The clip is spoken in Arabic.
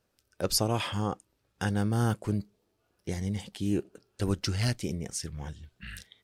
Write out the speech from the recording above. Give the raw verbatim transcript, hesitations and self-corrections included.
بصراحة أنا ما كنت يعني نحكي توجهاتي إني أصير معلم،